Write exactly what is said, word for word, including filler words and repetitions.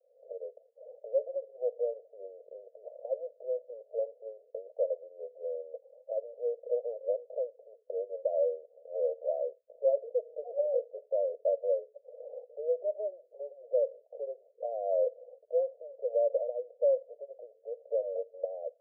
The Resident Evil film series is the highest-grossing film series based on a video game, having grossed over one point two billion dollars worldwide. So I think that's pretty nice to start of, like, there are definitely movies that critics uh, don't seem to love, and I felt specifically this film was not